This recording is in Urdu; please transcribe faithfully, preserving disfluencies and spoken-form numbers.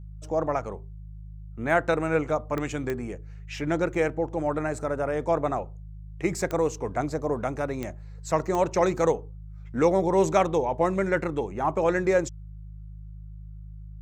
اس کو اور بڑا کرو. نیا ٹرمینل کا پرمیشن دے دی ہے, شری نگر کے ایئرپورٹ کو ماڈرنائز کرا جا رہا ہے, ایک اور بناؤ, ٹھیک سے کرو, اس کو ڈھنگ سے کرو, ڈھنگ کا نہیں ہے. سڑکیں اور چوڑی کرو, لوگوں کو روزگار دو, اپوائنٹمنٹ لیٹر دو. یہاں پہ آل انڈیا